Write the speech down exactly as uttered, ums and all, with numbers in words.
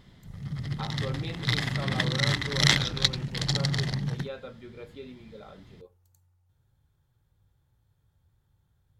Attualmente sta lavorando alla nuova importante e dettagliata biografia di Michelangelo.